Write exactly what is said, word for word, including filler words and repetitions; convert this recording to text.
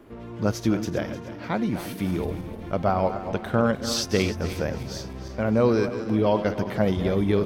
Let's do it today. How do you feel about the current state of things? And I know that we all got to kind of yo-yo